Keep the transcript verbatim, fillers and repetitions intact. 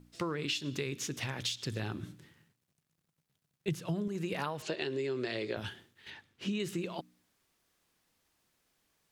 expiration dates attached to them. It's only the Alpha and the Omega. He is the